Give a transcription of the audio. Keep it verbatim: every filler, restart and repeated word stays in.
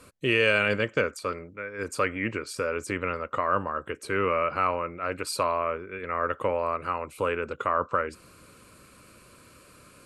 Yeah, and I think that's an it's like you just said, it's even in the car market too, uh, how and I just saw an article on how inflated the car price